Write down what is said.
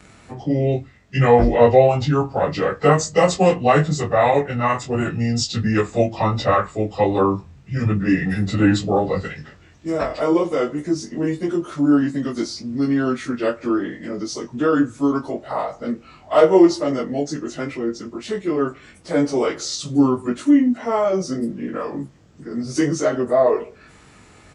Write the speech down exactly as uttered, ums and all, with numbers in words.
a cool, you know, a volunteer project. That's that's what life is about, and that's what it means to be a full contact, full color human being in today's world, I think. Yeah, I love that, because when you think of career, you think of this linear trajectory, you know, this like very vertical path. And I've always found that multi-potentialites in particular tend to like swerve between paths and, you know, and zigzag about.